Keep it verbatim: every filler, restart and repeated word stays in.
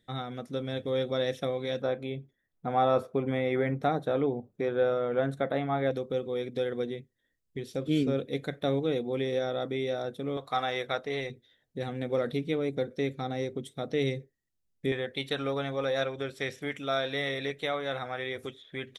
हाँ मतलब मेरे को एक बार ऐसा हो गया था कि हमारा स्कूल में इवेंट था चालू। फिर लंच का टाइम आ गया दोपहर को एक डेढ़ बजे। फिर सब हम्म। सर इकट्ठा हो गए, बोले यार अभी यार चलो खाना ये खाते हैं। फिर हमने बोला ठीक है भाई करते हैं खाना ये कुछ खाते हैं। फिर टीचर लोगों ने बोला यार उधर से स्वीट ला ले लेके आओ यार हमारे लिए कुछ स्वीट